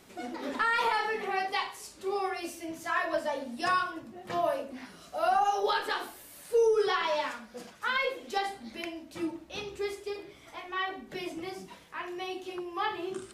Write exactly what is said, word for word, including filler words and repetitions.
I haven't heard that story since I was a young boy. Oh, what a fool I am. I've just been too interested in my business and making money